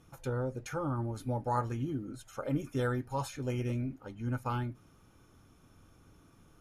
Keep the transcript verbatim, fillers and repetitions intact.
Thereafter, the term was more broadly used for any theory postulating a unifying